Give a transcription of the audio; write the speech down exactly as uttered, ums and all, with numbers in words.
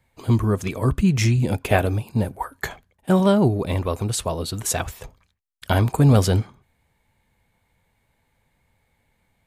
member of the R P G Academy Network. Hello, and welcome to Swallows of the South. I'm Quinn Wilson.